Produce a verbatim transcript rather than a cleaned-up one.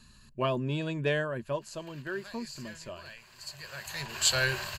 While kneeling there, I felt someone very close to my side. To get that cable. So